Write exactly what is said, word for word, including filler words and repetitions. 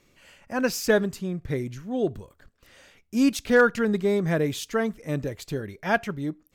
and a seventeen-page rulebook. Each character in the game had a strength and dexterity attribute,